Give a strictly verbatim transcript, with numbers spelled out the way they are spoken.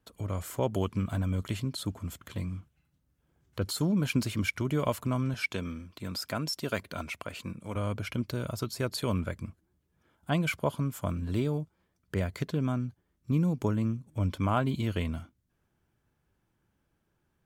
oder Vorboten einer möglichen Zukunft klingen. Dazu mischen sich im Studio aufgenommene Stimmen, die uns ganz direkt ansprechen oder bestimmte Assoziationen wecken. Eingesprochen von Leo, Bär Kittelmann, Nino Bulling und Mali Irene.